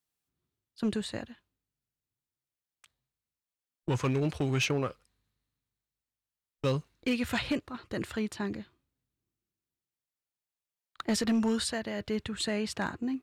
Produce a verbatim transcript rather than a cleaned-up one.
som du ser det? Hvorfor nogle provokationer? Hvad? Ikke forhindre den frie tanke. Altså det modsatte af det, du sagde i starten, ikke?